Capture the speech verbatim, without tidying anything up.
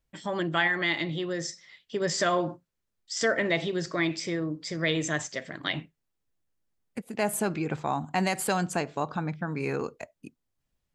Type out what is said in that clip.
home environment, and he was he was so certain that he was going to to raise us differently. That's so beautiful, and that's so insightful coming from you.